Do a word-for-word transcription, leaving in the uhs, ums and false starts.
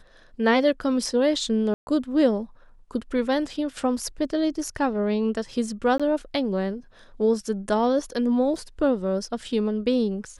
Neither commiseration nor goodwill could prevent him from speedily discovering that his brother of England was the dullest and most perverse of human beings.